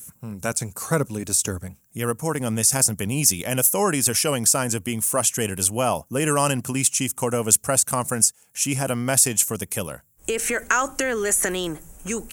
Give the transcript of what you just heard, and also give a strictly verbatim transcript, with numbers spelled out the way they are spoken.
Hmm, that's incredibly disturbing. Yeah, reporting on this hasn't been easy, and authorities are showing signs of being frustrated as well. Later on in Police Chief Cordova's press conference, she had a message for the killer. If you're out there listening, you